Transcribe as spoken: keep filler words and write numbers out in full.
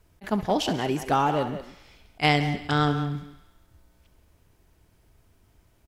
compulsion that he's got, and and um